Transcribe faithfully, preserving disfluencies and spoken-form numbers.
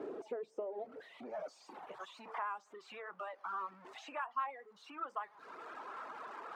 her soul. Yes. You know, she passed this year, but um, she got hired and she was like